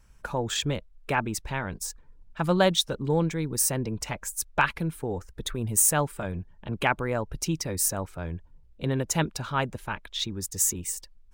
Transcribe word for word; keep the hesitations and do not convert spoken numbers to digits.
Cole Schmidt, Gabby's parents, have alleged that Laundrie was sending texts back and forth between his cell phone and Gabrielle Petito's cell phone in an attempt to hide the fact she was deceased.